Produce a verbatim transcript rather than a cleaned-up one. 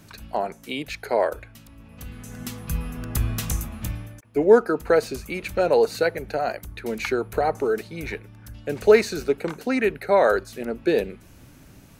on each card. The worker presses each metal a second time to ensure proper adhesion and places the completed cards in a bin.